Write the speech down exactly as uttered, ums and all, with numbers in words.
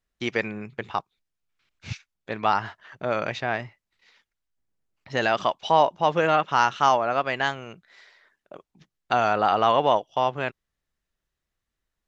จีเป็นเป็นผับเป็นบาร์เออใช่เสร็จแล้วเขาพ่อพ่อเพื่อนก็พาเข้าแล้วก็ไปนั่งเออเราเราก็บอกพ่อเพื่อน